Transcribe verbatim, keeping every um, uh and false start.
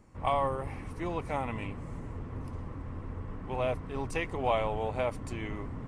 Our fuel economy will have, it'll take a while. We'll have to